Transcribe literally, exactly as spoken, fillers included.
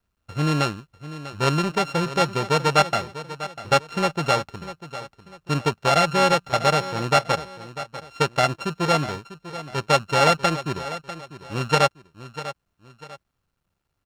ଘିନି ନେଇ ବୋଲିଙ୍କ ସହିତ ଯୋଗ ଦେବା ପାଇଁ ଦକ୍ଷିଣକୁ ଯାଉଥିଲେ, କିନ୍ତୁ ପରାଜୟର ଖବର ଶୁଣିବା ପରେ ସେ କାଞ୍ଚିପୁରମରେ ଏକ ଜଳ ଟାଙ୍କିରେ ନିଜର